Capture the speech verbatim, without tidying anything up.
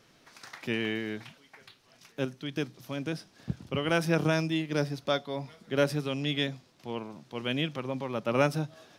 que el Twitter Fuentes. Pero gracias Randy, gracias Paco, gracias Don Miguel por, por venir, perdón por la tardanza.